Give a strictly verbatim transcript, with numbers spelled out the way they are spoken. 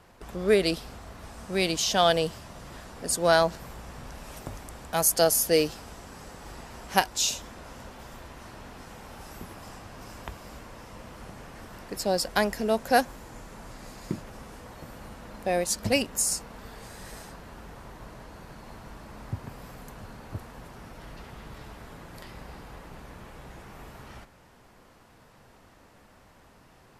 really, really shiny as well, as does the hatch. Good size anchor locker, various cleats.